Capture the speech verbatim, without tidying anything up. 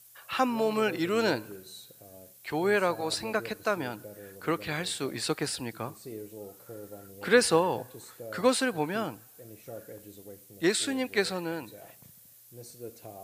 한 몸을 이루는 교회라고 생각했다면 그렇게 할 수 있었겠습니까? 그래서 그것을 보면 예수님께서는